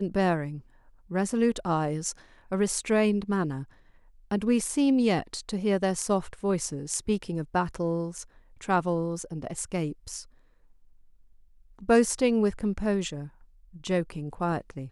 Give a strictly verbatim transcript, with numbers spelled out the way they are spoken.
bearing, resolute eyes, a restrained manner, and we seem yet to hear their soft voices speaking of battles, travels, and escapes, boasting with composure, joking quietly.